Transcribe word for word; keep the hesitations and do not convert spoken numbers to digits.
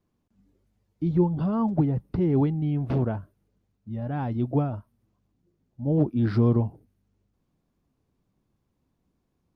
Iyo nkangu yatewe n'imvura yaraye igwa mu ijoro